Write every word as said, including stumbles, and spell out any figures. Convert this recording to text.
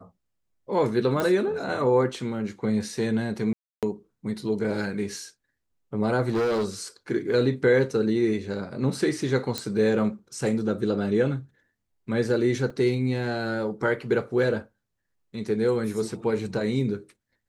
Ó, Vila Mariana é ótima de conhecer, né? Tem muito- muitos lugares maravilhosos cri- ali perto ali já. Não sei se já consideram saindo da Vila Mariana, mas ali já tem ah, o Parque Ibirapuera, entendeu? Onde você pode Sim. estar indo.